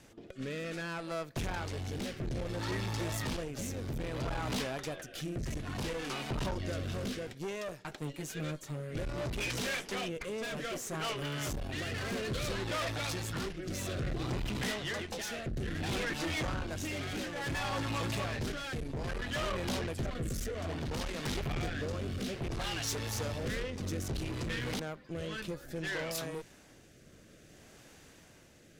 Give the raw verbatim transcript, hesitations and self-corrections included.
Man, I love college, I never wanna leave this place. Van Wilder, I got the keys to the game. Hold up, hold up, yeah, I think it's my turn. Let me get this in your ear like it's silence. Like I just knew you said it. If you don't like the check, you find I stay here and all. Okay, boy, leaning on the cup of sipping, boy. I'm gifted, boy, making my chips a hole. Just keep moving up, lane kiffin, boy.